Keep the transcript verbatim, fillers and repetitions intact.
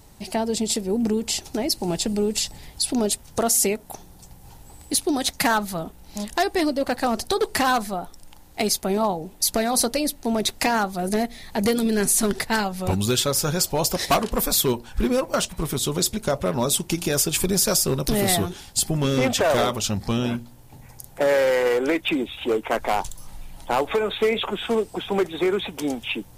No mercado a gente vê o Brut, né? Espumante Brut, espumante Prosecco, espumante Cava. Hum. Aí eu perguntei o Cacau ontem, todo Cava é espanhol? Espanhol só tem espumante Cava, né? A denominação Cava. Vamos deixar essa resposta para o professor. Primeiro, acho que o professor vai explicar para nós o que, que é essa diferenciação, né, professor? É. Espumante, então, Cava, champanhe. É, Letícia e Cacá, tá? O francês costuma, costuma dizer o seguinte,